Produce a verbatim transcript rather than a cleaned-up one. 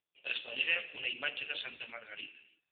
es venera una imatge de Santa Margarida.